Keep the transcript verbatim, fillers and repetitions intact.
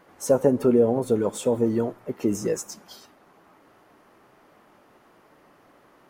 certaine tolérance de leurs surveillants ecclésiastiques.